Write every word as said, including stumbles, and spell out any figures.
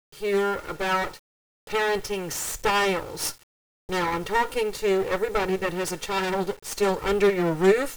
here about parenting styles. Now, I'm talking to everybody that has a child still under your roof.